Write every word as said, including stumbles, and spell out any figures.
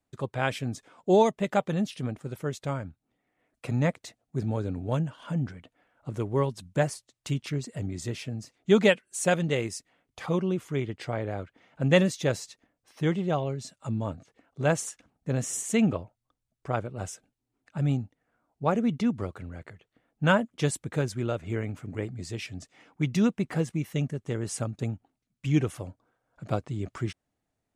passions, or pick up an instrument for the first time. Connect with more than one hundred of the world's best teachers and musicians. You'll get seven days totally free to try it out, and then it's just thirty dollars a month, less than a single private lesson. I mean, why do we do Broken Record? Not just because we love hearing from great musicians. We do it because we think that there is something beautiful about the appreciation.